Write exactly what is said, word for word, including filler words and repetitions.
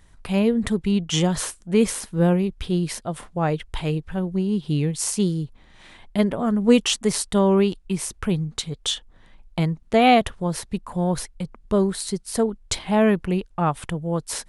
came to be just this very piece of white paper we here see, and on which the story is printed. And that was because it boasted so terribly afterwards